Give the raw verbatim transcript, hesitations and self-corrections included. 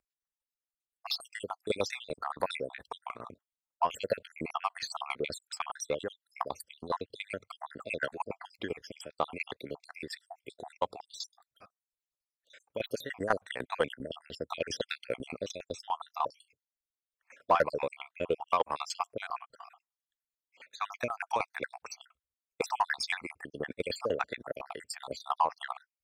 eivät vielä silläkään vastineet mukanaan. Asetettiin Lapissa olevia saaksia johtavasti joitiin kertomaan eikä vuonna tuhatyhdeksänsataa neljäkymmentäviisi huhtikuun lopussa. Vasta sen jälkeen toinen maailmassa kaudi sotatyömaan osalta Suomen talviin. Laivalla oli rauhalla saattelee alkaa. Se oli tällainen voittelemuksia, ja Suomen selviäntyminen edes jollakin tavalla itse asiassa valtiona.